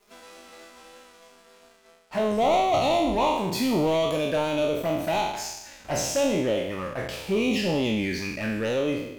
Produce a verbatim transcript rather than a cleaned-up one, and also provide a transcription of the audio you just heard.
Hello and welcome to We're All Gonna Die Another Fun Facts, a semi-regular, occasionally amusing, and rarely